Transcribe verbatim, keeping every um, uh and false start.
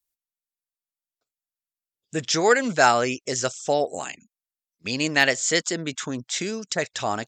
The Jordan Valley is a fault line, meaning that it sits in between two tectonic